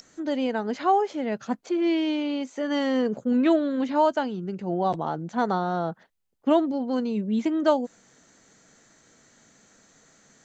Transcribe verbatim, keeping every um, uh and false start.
들이랑 샤워실을 같이 쓰는 공용 샤워장이 있는 경우가 많잖아. 그런 부분이 위생적